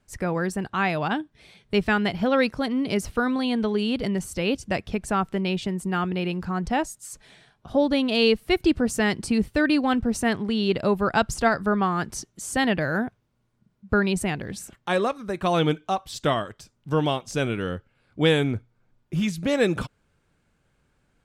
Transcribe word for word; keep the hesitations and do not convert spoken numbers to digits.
goers in Iowa. They found that Hillary Clinton is firmly in the lead in the state that kicks off the nation's nominating contests, holding a fifty percent to thirty-one percent lead over upstart Vermont Senator Bernie Sanders. I love that they call him an upstart Vermont senator when he's been in